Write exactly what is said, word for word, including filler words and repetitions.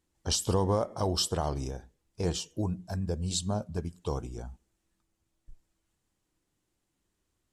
Es troba a Austràlia: és un endemisme de Victòria.